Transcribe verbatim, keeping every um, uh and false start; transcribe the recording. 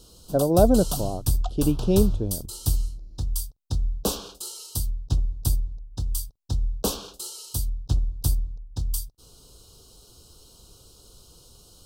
At eleven o'clock, Kitty came to him.